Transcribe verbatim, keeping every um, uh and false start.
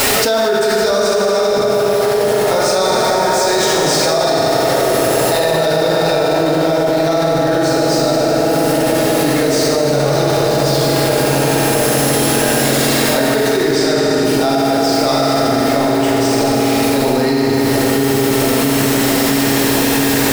September two thousand eleven, I was having a conversation with Scotty, and I learned that we would not be having beers outside because Scotty had other plans. I quickly accepted the fact that Scott had become interested in a lady.